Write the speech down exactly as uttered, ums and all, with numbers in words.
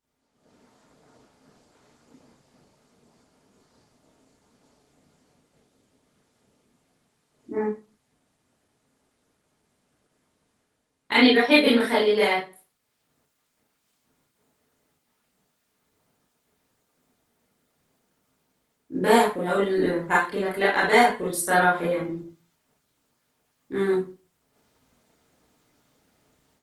مم. أنا بحب المخللات. باكل، أقول هحكي لك، لا باكل الصراحة يعني. مم.